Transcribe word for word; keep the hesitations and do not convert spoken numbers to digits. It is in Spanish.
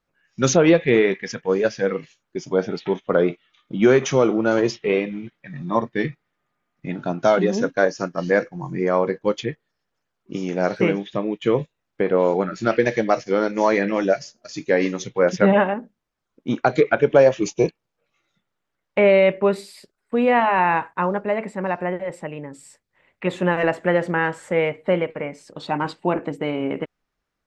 No sabía que, que se podía hacer, que se podía hacer surf por ahí. Yo he hecho alguna vez en, en el norte, en Cantabria, Ujú. cerca de Santander, como a media hora de coche, y la verdad es que me Sí. gusta mucho, pero bueno, es una pena que en Barcelona no hayan olas, así que ahí no se puede hacer. ¿Y a qué, a qué playa fuiste? Eh, pues fui a, a una playa que se llama la playa de Salinas, que es una de las playas más eh, célebres, o sea, más fuertes de,